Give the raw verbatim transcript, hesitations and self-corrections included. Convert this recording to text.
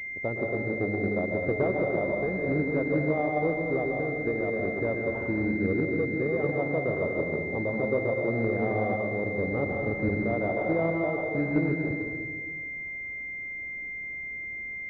Tanto pentru comunitate. Pe de altă parte, inițiativa a fost la fel de apreciată și dorită de ambasada Japoniei. Ambasada Japoniei a ordonat înființarea și a sprijinit